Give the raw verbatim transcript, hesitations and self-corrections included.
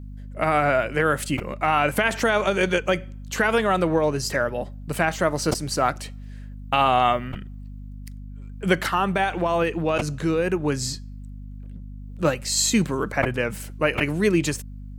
Uh, there are a few. Uh, the fast travel, uh, the, the, like traveling around the world is terrible. The fast travel system sucked. Um, the combat, while it was good, was like super repetitive. Like, like really just